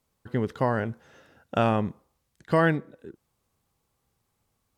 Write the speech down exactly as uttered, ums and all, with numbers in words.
working with Karin. Um, Karin,